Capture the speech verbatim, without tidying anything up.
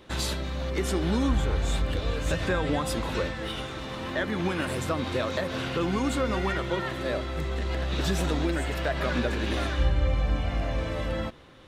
It's the losers that fail once and quit. Every winner has done failed. The loser and the winner both fail. It's just that the winner gets back up and does it again.